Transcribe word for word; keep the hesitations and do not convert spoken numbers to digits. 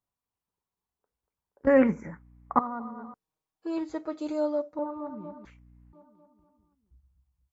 Эльза, Анна. Эльза потеряла память.